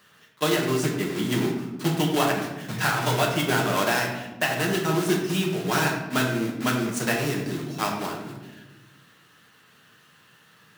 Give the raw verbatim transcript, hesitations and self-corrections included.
ก็ยังรู้สึกอย่างนี้อยู่ทุกๆวันถามบอกว่าทีมงานของเราได้แต่นั่นคือความรู้สึกที่ผมว่ามันมันแสดงให้เห็นถึงความหวัง